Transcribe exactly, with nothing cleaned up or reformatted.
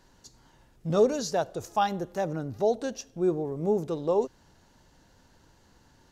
Notice that to find the Thevenin voltage, we will remove the load.